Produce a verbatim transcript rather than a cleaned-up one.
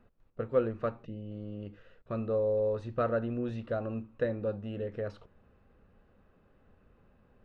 Per quello infatti quando si parla di musica non tendo a dire che ascolto